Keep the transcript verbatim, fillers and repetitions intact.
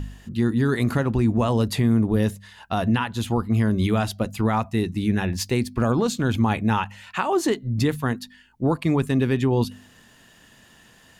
You're you're incredibly well attuned with uh, not just working here in the U S, but throughout the, the United States, but our listeners might not. How is it different working with individuals